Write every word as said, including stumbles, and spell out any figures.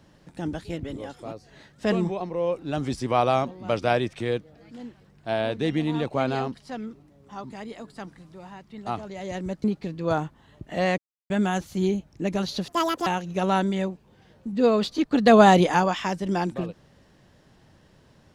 کەم بەخێر بێن یاخوا فەرموو. بۆ ئەمڕۆ لەم فیستیڤاڵە بەشداریت کرد دەیبینین لێکوانە هاوکاری ئەو قسەم کردووە هاتوین لەگەڵ یارمەتنی کردووە بەماسی لەگەڵ شفتاغی گەڵامێ و دۆشتی کوردەواری ئاوە حازرمان کرد.